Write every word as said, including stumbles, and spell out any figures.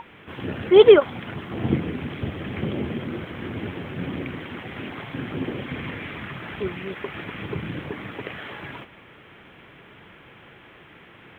Ne diyor?